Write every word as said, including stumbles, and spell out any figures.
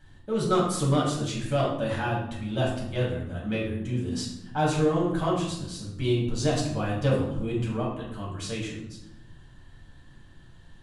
It was not so much that she felt they had to be left together that made her do this, as her own consciousness of being possessed by a devil who interrupted conversations.